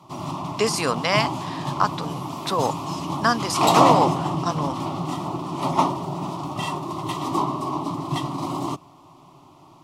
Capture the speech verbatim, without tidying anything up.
ですよね。あとそうなんですけど、あの